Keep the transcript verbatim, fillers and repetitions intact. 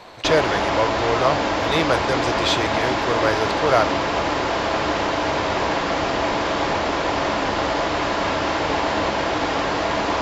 Cservenyi Magdolna, a Német Nemzetiségi Önkormányzat korábbi